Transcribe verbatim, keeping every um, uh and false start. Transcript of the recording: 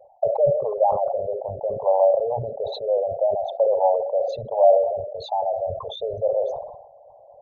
Aquest programa també contempla la reubicació d'antenes parabòliques situades en façanes en procés de restauració.